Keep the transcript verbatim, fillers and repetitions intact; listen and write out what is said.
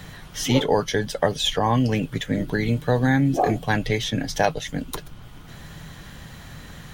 Seed orchards are the strong link between breeding programs and plantation establishment.